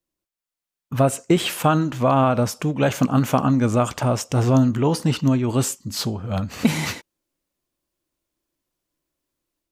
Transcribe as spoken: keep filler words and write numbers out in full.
Was ich fand, war, dass du gleich von Anfang an gesagt hast, da sollen bloß nicht nur Juristen zuhören.